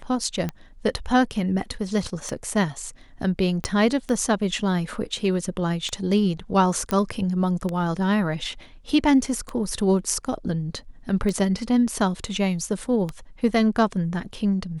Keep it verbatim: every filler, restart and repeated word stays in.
posture that Perkin met with little success, and being tired of the savage life which he was obliged to lead while skulking among the wild Irish, he bent his course towards Scotland, and presented himself to James the Fourth, who then governed that kingdom.